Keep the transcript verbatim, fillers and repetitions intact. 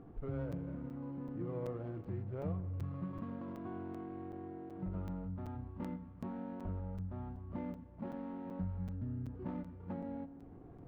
Prepare your antidote.